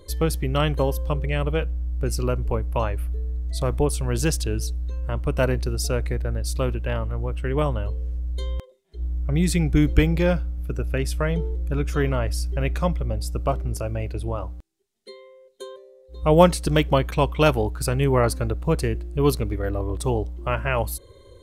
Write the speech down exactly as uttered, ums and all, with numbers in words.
It's supposed to be nine volts pumping out of it, but it's eleven point five. So I bought some resistors and put that into the circuit, and it slowed it down and works really well now. I'm using Bubinga for the face frame. It looks really nice, and it complements the buttons I made as well. I wanted to make my clock level because I knew where I was going to put it. It wasn't going to be very level at all. Our house